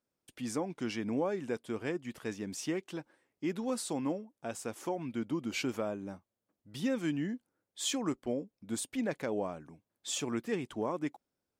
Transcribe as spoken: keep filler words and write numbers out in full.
Pisan que génois, il daterait du treizième siècle et doit son nom à sa forme de dos de cheval. Bienvenue sur le pont de Spinakawalu, sur le territoire des